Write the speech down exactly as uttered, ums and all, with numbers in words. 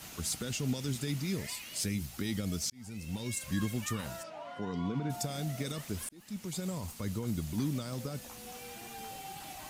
for special Mother's Day deals. Save big on the season's most beautiful trends. For a limited time, get up to fifty percent off by going to Blue Nile dot com.